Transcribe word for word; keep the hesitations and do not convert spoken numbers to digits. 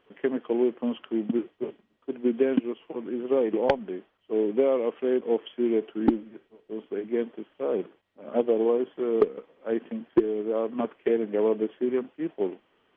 chemical weapons could be, could be dangerous for Israel only. So they are afraid of Syria to use these weapons against Israel. Uh, otherwise, uh, I think uh, they are not caring about the Syrian people.